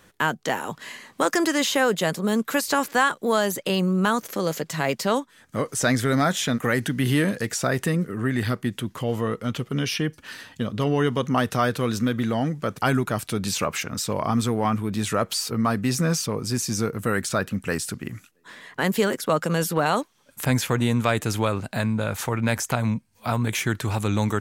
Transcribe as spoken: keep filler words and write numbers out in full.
at Dow. Welcome to the show, gentlemen. Christoph, that was a mouthful of a title. Oh, thanks very much, and great to be here. Exciting. Really happy to cover entrepreneurship. You know, don't worry about my title. It's maybe long, but I look after disruption. So I'm the one who disrupts my business. So this is a very exciting place to be. And Felix, welcome as well. Thanks for the invite as well. And uh, for the next time, I'll make sure to have a longer